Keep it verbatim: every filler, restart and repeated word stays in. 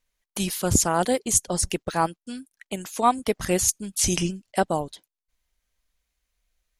Die Fassade ist aus gebrannten, in Form gepressten Ziegeln erbaut.